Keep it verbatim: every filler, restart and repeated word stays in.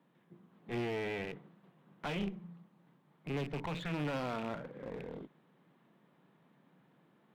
Eh, ahí le tocó ser una... Eh,